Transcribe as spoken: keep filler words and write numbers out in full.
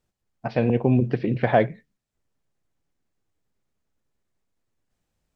عشان نكون متفقين في حاجة.